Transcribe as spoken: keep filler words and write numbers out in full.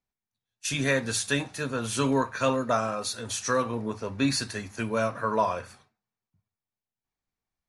She had distinctive azure-colored eyes and struggled with obesity throughout her life.